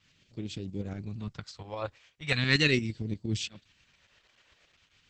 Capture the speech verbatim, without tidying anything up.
akkor is egyből rágondoltak, szóval igen, ő egy elég ikonikus